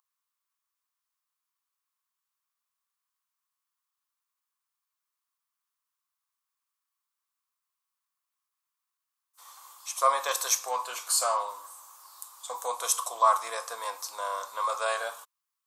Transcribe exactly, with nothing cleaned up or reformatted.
Especialmente estas pontas que são, são pontas de colar diretamente na, na madeira,